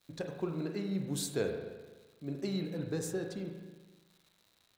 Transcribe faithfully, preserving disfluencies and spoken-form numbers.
تأكل من أي بستان، من أي الألبسات